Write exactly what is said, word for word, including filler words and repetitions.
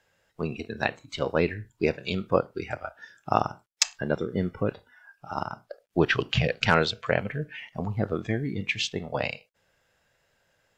We can get into that detail later. We have an input. We have a uh, another input, uh, which will count as a parameter. And we have a very interesting way